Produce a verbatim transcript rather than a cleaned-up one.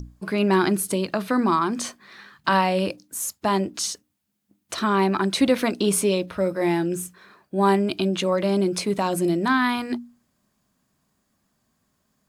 Green Mountain State of Vermont. I spent time on two different E C A programs, one in Jordan in two thousand nine